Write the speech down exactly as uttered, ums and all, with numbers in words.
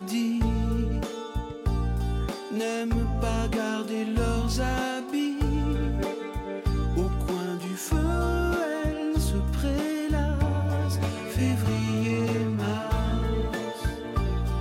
Dis, n'aiment pas garder leurs habits. Au coin du feu, elles se prélassent. Février, mars.